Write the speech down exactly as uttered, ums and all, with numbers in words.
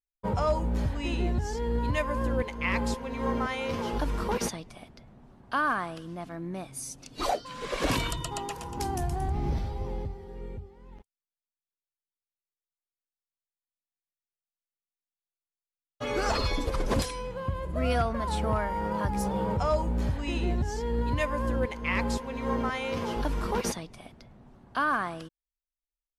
Oh, please. You never threw an axe when you were my age? Of course I did. I never missed. Real mature, Pugsley. Oh, please. You never threw an axe when you were my age? Of course I did. I...